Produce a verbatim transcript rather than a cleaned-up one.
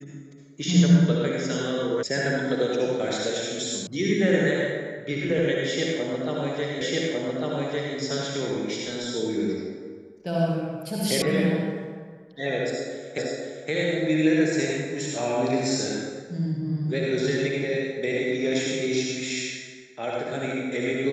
İşinde mutlaka insanlarla uğraş. Sen de mutlaka çok karşılaşmışsın. Birilerine, birilerine bir şey anlatamayacak, bir şey anlatamayacak insan şey oluyor, işten soğuyor. Doğru. Çatışma. Hele evet, hele bu birileri de senin üst amirinse Hı hı. ve özellikle belli bir yaşı geçmiş, artık hani emekli